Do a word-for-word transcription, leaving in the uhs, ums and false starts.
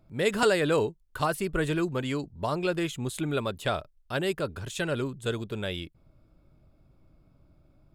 మేఘాలయలో ఖాసీ ప్రజలు మరియు బంగ్లాదేశ్ ముస్లింల మధ్య అనేక ఘర్షణలు జరుగుతున్నాయి.